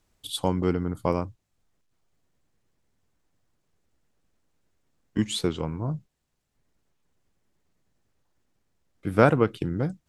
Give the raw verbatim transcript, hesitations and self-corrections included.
Son bölümünü falan. Üç sezon mu? Bir ver bakayım be.